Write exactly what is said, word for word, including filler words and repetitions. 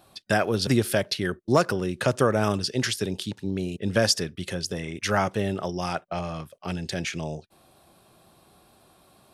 That was the effect here. Luckily, Cutthroat Island is interested in keeping me invested because they drop in a lot of unintentional